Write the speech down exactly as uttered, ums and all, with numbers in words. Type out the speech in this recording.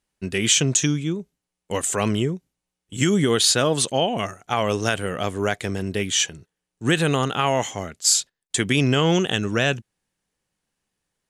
recommendation to you, or from you? You yourselves are our letter of recommendation, written on our hearts, to be known and read